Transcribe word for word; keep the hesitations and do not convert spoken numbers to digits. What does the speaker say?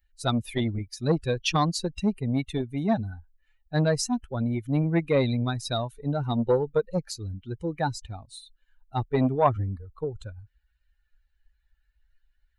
Some three weeks later, chance had taken me to Vienna, and I sat one evening regaling myself in a humble but excellent little Gasthaus, up in Dwaringer Quarter.